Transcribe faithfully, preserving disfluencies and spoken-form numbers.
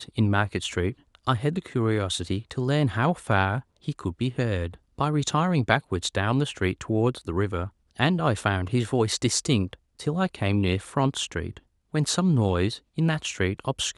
parked in Market Street, I had the curiosity to learn how far he could be heard by retiring backwards down the street towards the river, and I found his voice distinct till I came near Front Street, when some noise in that street obscured